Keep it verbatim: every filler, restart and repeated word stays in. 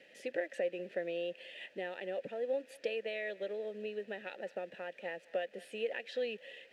Super exciting for me. Now, I know it probably won't stay there, little old me with my Hot Mess Mom podcast, but to see it actually